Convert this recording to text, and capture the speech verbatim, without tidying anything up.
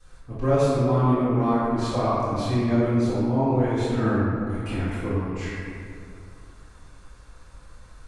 Abreast of Monument Rock, we stopped, and seeing evidence a long way astern, we camped for lunch.